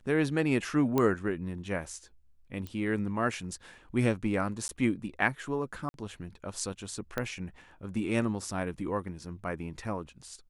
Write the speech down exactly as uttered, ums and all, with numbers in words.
There is many a true word written in jest, and here in the Martians we have beyond dispute the actual accomplishment of such a suppression of the animal side of the organism by the intelligence.